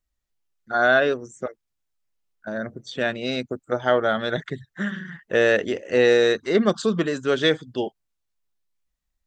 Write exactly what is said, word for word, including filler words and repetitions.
ايوه بالظبط. انا كنتش يعني ايه، كنت بحاول اعملها كده. آه، آه، ايه المقصود بالازدواجيه في الضوء؟